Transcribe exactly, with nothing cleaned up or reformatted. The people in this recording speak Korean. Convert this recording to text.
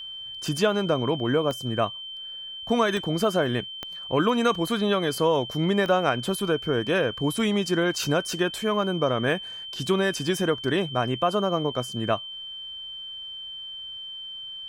지지하는 당으로 몰려갔습니다. 콩 아이디 공사사일 님, 언론이나 보수 진영에서 국민의당 안철수 대표에게 보수 이미지를 지나치게 투영하는 바람에 기존의 지지 세력들이 많이 빠져나간 것 같습니다.